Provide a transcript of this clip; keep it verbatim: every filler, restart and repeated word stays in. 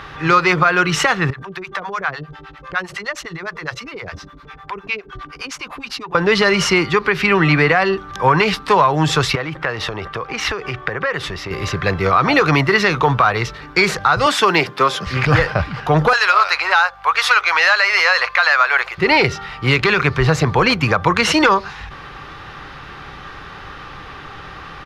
lo desvalorizás desde el punto de vista moral, cancelás el debate de las ideas. Porque ese juicio, cuando ella dice yo prefiero un liberal honesto a un socialista deshonesto, eso es perverso, ese, ese planteo. A mí lo que me interesa que compares es a dos honestos y con cuál de los dos te quedás, porque eso es lo que me da la idea de la escala de valores que tenés y de qué es lo que expresás en política. Porque si no,